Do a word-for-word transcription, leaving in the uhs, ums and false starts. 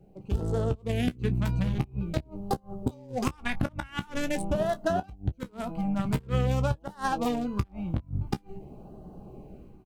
keep the engine fatigued. Oh, honey, come out in his pickup truck in the middle of a driving rain.